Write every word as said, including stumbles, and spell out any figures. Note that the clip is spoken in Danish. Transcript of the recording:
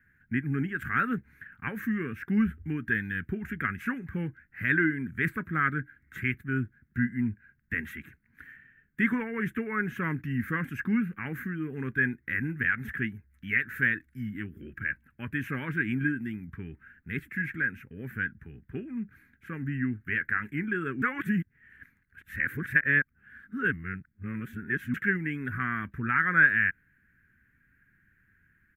nitten niogtredive affyrer skud mod den polske garnison på halvøen Vesterplatte, tæt ved byen Danzig. Det er gået over historien som de første skud affyret under den anden verdenskrig, i hvert fald i Europa. Og det er så også indledningen på Nazi-Tysklands overfald på Polen, som vi jo hver gang indleder ud af. Udskrivningen har polakkerne af